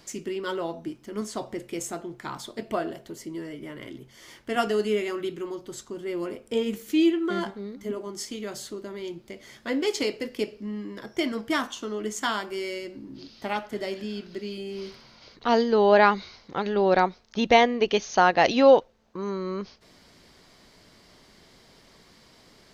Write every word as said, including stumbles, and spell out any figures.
Sì, prima l'Hobbit, non so perché, è stato un caso, e poi ho letto Il Signore degli Anelli, però devo dire che è un libro molto scorrevole, e il film mm-hmm. te lo consiglio assolutamente. Ma invece perché mh, a te non piacciono le saghe mh, tratte dai libri? Allora, allora, dipende che saga. Io, mm,